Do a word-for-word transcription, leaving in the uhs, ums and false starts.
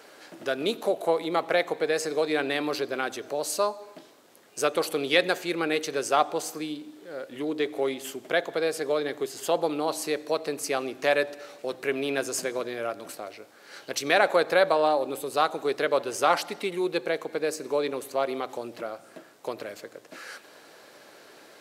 da niko ko ima preko pedeset godina ne može da nađe posao, zato što nijedna firma neće da zaposli ljude koji su preko pedeset godina, koji sa sobom nose potencijalni teret otpremnina za sve godine radnog staža. Znači, mera koja je trebala, odnosno zakon koji je trebao da zaštiti ljude preko pedeset godina, u stvari ima kontra, kontraefekat.